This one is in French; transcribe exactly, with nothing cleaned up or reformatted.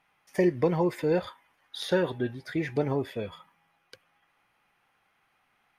Stell Bonhoeffer, sœur de Dietrich Bonhoeffer.